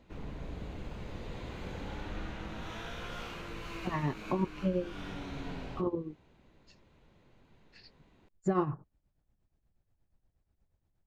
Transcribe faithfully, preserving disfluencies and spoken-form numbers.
À, ok. Ừ. Rồi.